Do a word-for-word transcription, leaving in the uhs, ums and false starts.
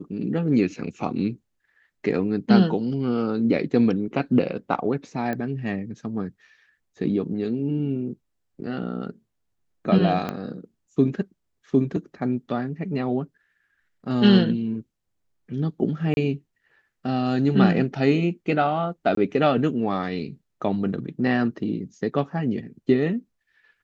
rất là nhiều sản phẩm, kiểu người ta Ừ. cũng ờ, dạy cho mình cách để tạo website bán hàng, xong rồi sử dụng những ờ, gọi Ừ. là phương thức phương thức thanh toán khác nhau á. Ừ. Ờm, nó cũng hay. Ờ, nhưng mà Ừ. em thấy cái đó, tại vì cái đó ở nước ngoài, còn mình ở Việt Nam thì sẽ có khá nhiều hạn chế.